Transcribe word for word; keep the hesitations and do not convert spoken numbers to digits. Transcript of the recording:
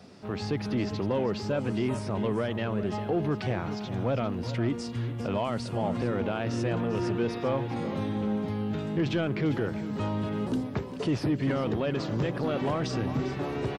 For sixties to lower seventies, although right now it is overcast and wet on the streets of our small paradise, San Luis Obispo. Here's John Cougar. K C P R, the latest from Nicolette Larson.